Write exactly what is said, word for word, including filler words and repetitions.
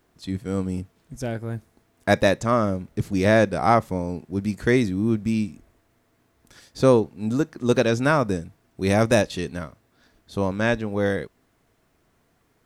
You feel me? Exactly. At that time, if we had the iPhone, would be crazy. We would be. So look, look at us now. Then we have that shit now. So imagine where